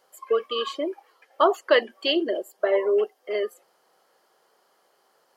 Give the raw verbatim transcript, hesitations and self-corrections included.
Transportation of containers by road is